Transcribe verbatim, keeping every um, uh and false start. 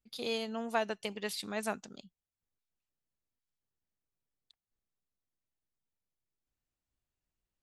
porque não vai dar tempo de assistir mais nada também.